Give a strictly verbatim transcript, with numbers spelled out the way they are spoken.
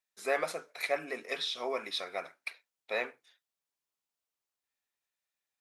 إزاي مثلًا تخلّي القرش هو اللي يشغّلك، فاهم؟